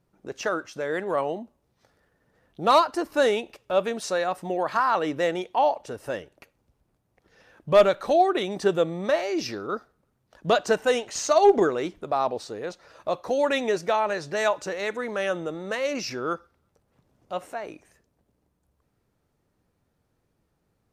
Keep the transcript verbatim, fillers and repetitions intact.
the church there in Rome, not to think of himself more highly than he ought to think, but according to the measure, but to think soberly, the Bible says, according as God has dealt to every man the measure of faith.